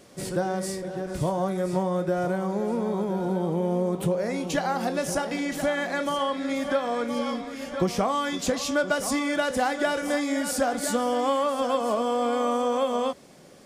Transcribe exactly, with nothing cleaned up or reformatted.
دست پای مادر او تو ای که اهل سقیف امام میدانی گشای چشم بصیرت اگر نیست سرسام